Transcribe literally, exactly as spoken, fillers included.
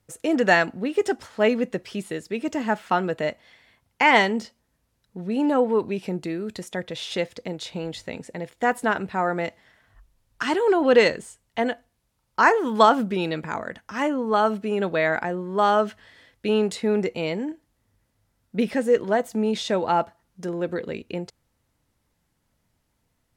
into them, we get to play with the pieces. We get to have fun with it. And we know what we can do to start to shift and change things. And if that's not empowerment, I don't know what is. And I love being empowered. I love being aware. I love being tuned in because it lets me show up deliberately.